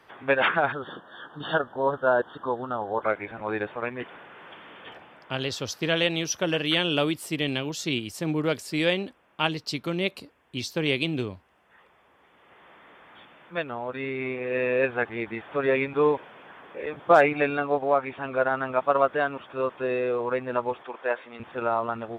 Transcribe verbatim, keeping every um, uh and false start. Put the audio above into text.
Beraz, biharko eta etxiko eguna gogorrak izango direz oraindik. Ale, ostiralean Euskal Herrian lauitz ziren nagusi izenburuak zioen Ale Txikonek historia egin du. Beno, hori ez dakit, historia egin du. E, bai, lehen langokoak izan gara Nangafar batean, uste dut orain dela bost urtea zinintzela holan egu